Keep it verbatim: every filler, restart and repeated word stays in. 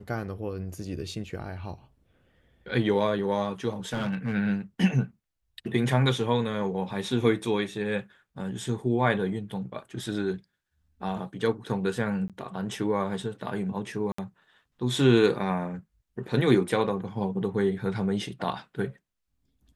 干的，或者你自己的兴趣爱好？呃，有啊有啊，就好像嗯，平常的时候呢，我还是会做一些呃，就是户外的运动吧，就是啊、比较普通的，像打篮球啊，还是打羽毛球啊，都是啊、朋友有交到的话，我都会和他们一起打。对。